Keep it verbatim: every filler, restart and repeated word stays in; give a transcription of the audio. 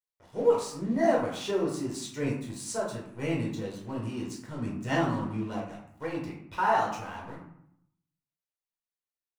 A horse never shows his strength to such advantage as when he is coming down on you like a frantic pile driver.